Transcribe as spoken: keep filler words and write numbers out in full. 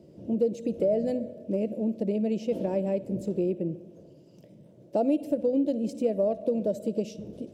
um den Spitälern mehr unternehmerische Freiheiten zu geben. Damit verbunden ist die Erwartung, dass die